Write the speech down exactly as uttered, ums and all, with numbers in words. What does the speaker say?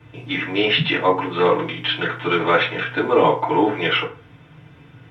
i w mieście ogród zoologiczny, który właśnie w tym roku również